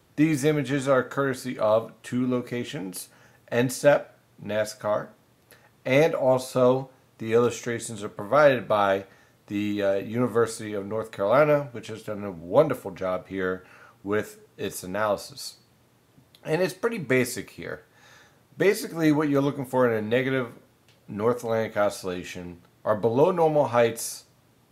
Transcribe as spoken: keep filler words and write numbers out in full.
These images are courtesy of two locations, N S E P NASCAR, and also the illustrations are provided by the uh, University of North Carolina, which has done a wonderful job here with its analysis. And it's pretty basic here. Basically, what you're looking for in a negative North Atlantic oscillation are below normal heights